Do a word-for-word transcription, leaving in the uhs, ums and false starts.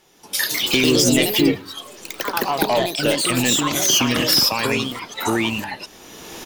He was nephew of the eminent humanist Simon Green.